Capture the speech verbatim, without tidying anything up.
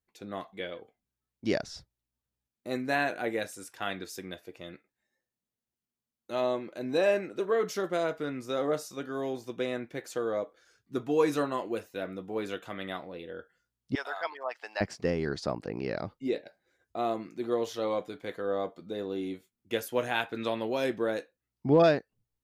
to not go. Yes. And that, I guess, is kind of significant. Um, and then the road trip happens. The rest of the girls, the band picks her up. The boys are not with them. The boys are coming out later. Yeah, they're coming like the next day or something, yeah. Yeah. Um, the girls show up, they pick her up, they leave. Guess what happens on the way, Brett? What?